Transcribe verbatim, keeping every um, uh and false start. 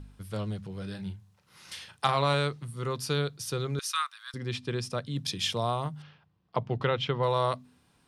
velmi povedený. Ale v roce sedmdesát devět, když čtyři sta i přišla a pokračovala